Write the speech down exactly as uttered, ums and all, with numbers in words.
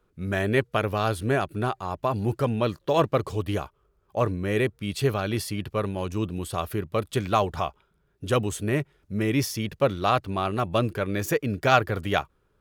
میں نے پرواز میں اپنا آپا مکمل طور پر کھو دیا اور میرے پیچھے والی سیٹ پر موجود مسافر پر چلا اٹھا جب اس نے میری سیٹ پر لات مارنا بند کرنے سے انکار کر دیا۔